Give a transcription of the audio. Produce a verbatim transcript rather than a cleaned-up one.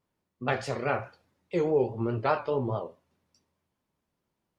Vaig errat: heu augmentat el mal.